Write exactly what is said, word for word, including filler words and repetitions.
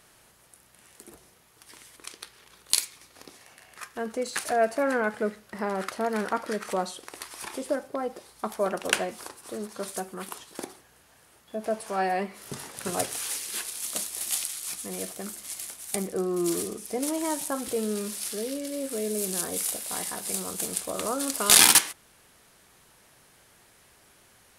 And this uh, Turner acrylic, uh, Turner acrylic glass, these were quite affordable. They didn't cost that much, so that's why I like got many of them. And ooh, then we have something really, really nice that I have been wanting for a long time.